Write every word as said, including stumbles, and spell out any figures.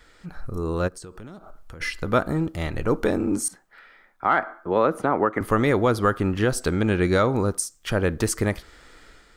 Let's open up. Push the button and it opens. All right, well, it's not working for me. It was working just a minute ago. Let's try to disconnect.